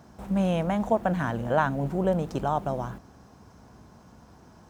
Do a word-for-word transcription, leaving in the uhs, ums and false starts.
เมย์แม่งโคตรปัญหาเหลือรังมึงพูดเรื่องนี้กี่รอบแล้ววะ